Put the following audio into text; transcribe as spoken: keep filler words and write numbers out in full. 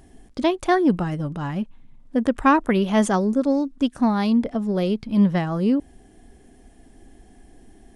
Did I tell you, by the by, that the property has a little declined of late in value?